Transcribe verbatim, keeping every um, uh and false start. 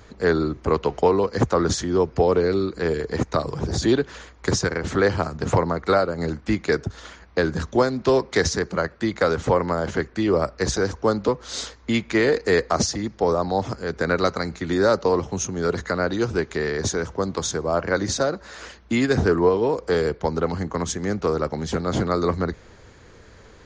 el protocolo establecido por el eh, Estado, es decir, que se refleja de forma clara en el ticket el descuento, que se practica de forma efectiva ese descuento y que eh, así podamos eh, tener la tranquilidad todos los consumidores canarios de que ese descuento se va a realizar y desde luego eh, pondremos en conocimiento de la Comisión Nacional de los Mercados